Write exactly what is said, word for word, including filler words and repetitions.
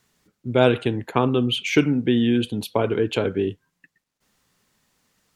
Vatican: Condoms shouldn't be used in spite of H I V.